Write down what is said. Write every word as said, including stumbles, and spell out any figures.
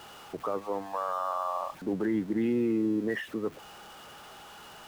показвам а, добри игри, нещо за